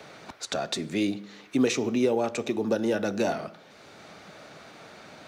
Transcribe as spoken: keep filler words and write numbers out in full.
Star T V imeshuhudia watu wakigombania dagaa